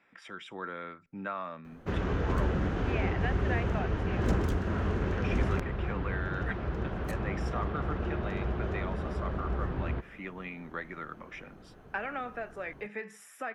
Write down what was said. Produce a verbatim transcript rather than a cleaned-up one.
makes her sort of numb to the world. Yeah, that's what I thought too. Because she's like a killer, and they stop her from killing, but they also stop her from like feeling regular emotions. I don't know if that's like, if it's like